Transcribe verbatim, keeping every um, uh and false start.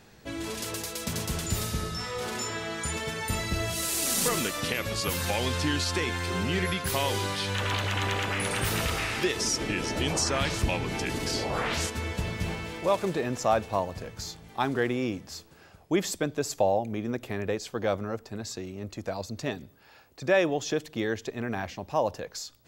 From the campus of Volunteer State Community College, this is Inside Politics. Welcome to Inside Politics. I'm Grady Eads. We've spent this fall meeting the candidates for governor of Tennessee in two thousand ten. Today we'll shift gears to international politics.